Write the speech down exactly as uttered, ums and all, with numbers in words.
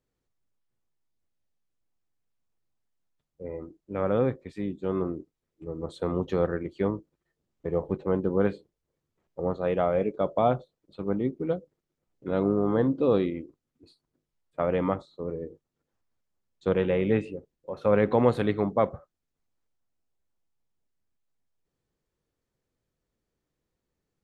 Eh, la verdad es que sí, yo no, no, no sé mucho de religión, pero justamente por eso vamos a ir a ver capaz esa película en algún momento y sabré más sobre, sobre la iglesia o sobre cómo se elige un papa.